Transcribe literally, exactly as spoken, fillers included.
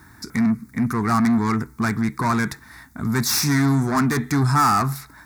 in, in programming world, like we call it, which you wanted to have